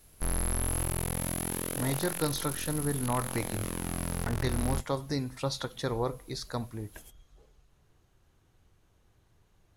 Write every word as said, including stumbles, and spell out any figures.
Major construction will not begin until most of the infrastructure work is complete.